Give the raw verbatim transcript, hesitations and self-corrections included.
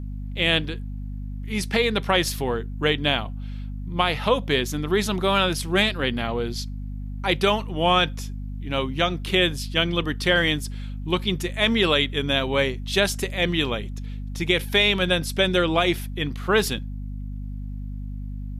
And he's paying the price for it right now. My hope is, and the reason I'm going on this rant right now is, I don't want, you know, young kids, young libertarians looking to emulate in that way, just to emulate, to get fame and then spend their life in prison.